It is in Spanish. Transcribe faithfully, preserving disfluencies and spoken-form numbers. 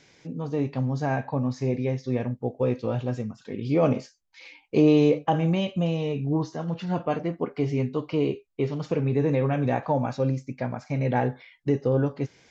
nos dedicamos a conocer y a estudiar un poco de todas las demás religiones. Eh, a mí me, me gusta mucho esa parte porque siento que eso nos permite tener una mirada como más holística, más general de todo lo que